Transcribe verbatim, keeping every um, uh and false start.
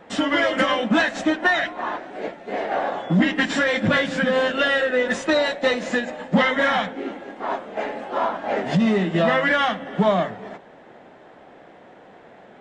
Surrender, let's connect. We can trade places in Atlanta and the staircases. Where we are? Yeah, y'all. Where we are? Word.